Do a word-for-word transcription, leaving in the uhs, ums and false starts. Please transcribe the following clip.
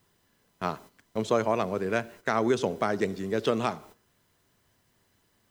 啊，咁所以可能我哋咧教會嘅崇拜仍然嘅進行。